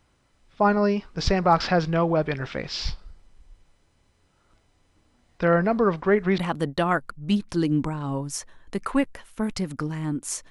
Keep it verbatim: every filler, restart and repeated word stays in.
Finally, the sandbox has no web interface. There are a number of great reasons to have the dark, beetling brows, the quick, furtive glance,